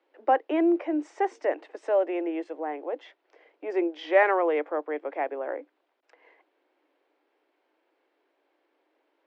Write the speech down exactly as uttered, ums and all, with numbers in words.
but inconsistent facility in the use of language, using generally appropriate vocabulary,